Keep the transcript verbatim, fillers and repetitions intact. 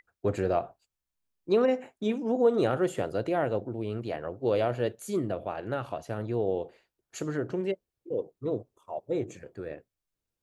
我知道，因为你如果你要是选择第二个露营点，如果要是近的话，那好像又是不是中间有没有好位置？对，